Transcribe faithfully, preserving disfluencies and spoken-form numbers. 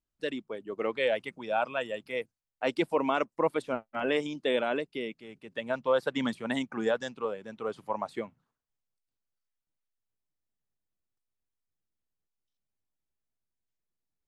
y pues yo creo que hay que cuidarla y hay que, hay que formar profesionales integrales que, que, que tengan todas esas dimensiones incluidas dentro de, dentro de su formación.